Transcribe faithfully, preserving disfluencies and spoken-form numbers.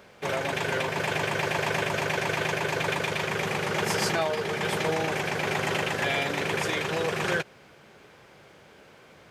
down on the field. That's the snow that we just moved, and you can see it blew it clear.